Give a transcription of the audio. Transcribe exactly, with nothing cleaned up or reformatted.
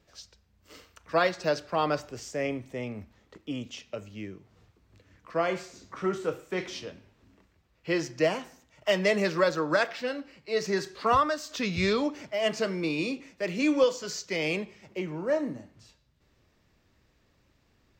Christ has promised the same thing to each of you. Christ's crucifixion, his death, and then his resurrection is his promise to you and to me that he will sustain a remnant.